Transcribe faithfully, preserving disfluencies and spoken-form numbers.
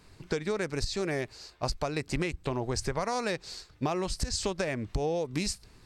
Ulteriore pressione a Spalletti mettono queste parole, ma allo stesso tempo, visto